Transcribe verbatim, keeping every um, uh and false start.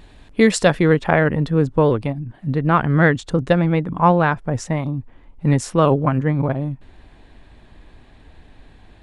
Here Steffi retired into his bowl again, and did not emerge till Demi made them all laugh by saying, in his slow, wondering way,